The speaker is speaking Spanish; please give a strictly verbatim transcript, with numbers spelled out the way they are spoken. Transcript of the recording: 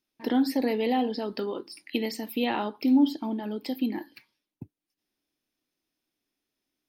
Megatron se revela a los Autobots y desafía a Optimus a una lucha final.